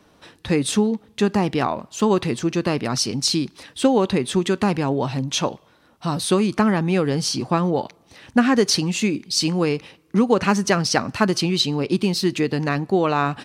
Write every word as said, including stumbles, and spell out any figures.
腿粗就代表说我腿粗就代表嫌弃，说我腿粗就代表我很丑，啊，所以当然没有人喜欢我。那他的情绪行为，如果他是这样想，他的情绪行为一定是觉得难过啦，